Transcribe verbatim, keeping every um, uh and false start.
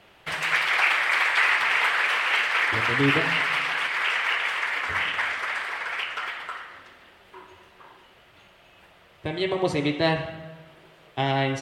Bienvenida. También vamos a invitar a